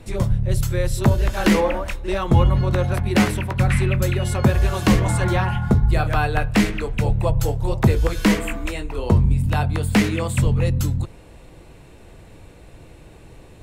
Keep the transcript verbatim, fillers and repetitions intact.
Espeso de calor, de amor, no poder respirar, sofocar si lo bello saber que nos vamos a hallar. Ya va latiendo, poco a poco te voy consumiendo, mis labios fríos sobre tu